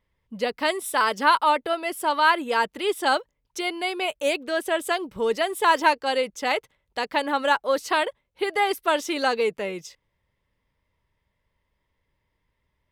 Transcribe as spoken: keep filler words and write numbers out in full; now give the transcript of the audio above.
जखन साझा ऑटोमे सवार यात्रीसभ चेन्नईमे एक दोसर सङ्ग भोजन साझा करैत छथि तखन हमरा ओ क्षण हृदयस्पर्शी लगैत अछि।